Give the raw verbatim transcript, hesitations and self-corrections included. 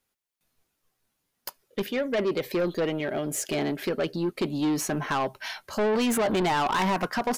If you're ready to feel good in your own skin and feel like you could use some help, please let me know. I have a couple